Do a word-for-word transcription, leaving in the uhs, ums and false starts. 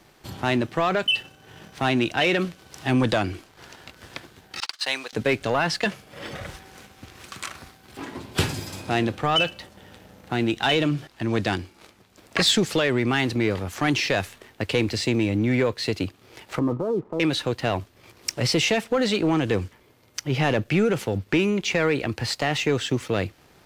Find the product, find the item, and we're done. Same with the Baked Alaska. Find the product, find the item, and we're done. This souffle reminds me of a French chef that came to see me in New York City from a very famous hotel. I said, "Chef, what is it you want to do?" He had a beautiful Bing cherry and pistachio souffle.